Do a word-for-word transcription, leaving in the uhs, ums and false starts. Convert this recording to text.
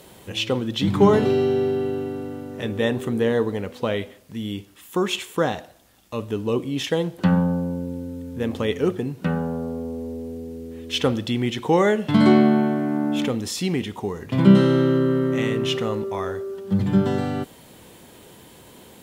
gonna strum with the G chord, and then from there we're gonna play the first fret of the low E string, then play it open, strum the D major chord, strum the C major chord, and strum our